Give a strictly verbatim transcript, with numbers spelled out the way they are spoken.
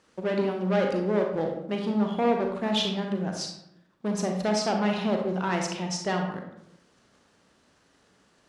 Already on the right the whirlpool, making a horrible crashing under us, whence I thrust out my head with eyes cast downward.